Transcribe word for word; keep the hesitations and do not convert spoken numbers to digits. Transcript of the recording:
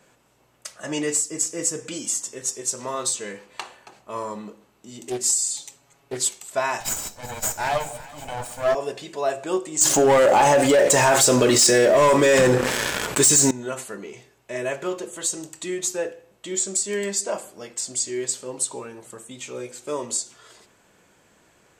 I mean, it's it's it's a beast. It's it's a monster. Um, it's it's fast. I've you know for all the people I've built these for, I have yet to have somebody say, "Oh man, this isn't enough for me." And I've built it for some dudes that do some serious stuff, like some serious film scoring for feature-length films.